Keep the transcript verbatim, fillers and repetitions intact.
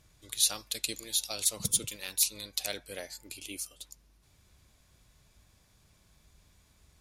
im Gesamtergebnis als auch zu den einzelnen Teilbereichen geliefert.